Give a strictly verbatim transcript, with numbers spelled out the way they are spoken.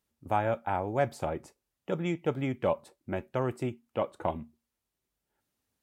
via our website w w w dot med authority dot com.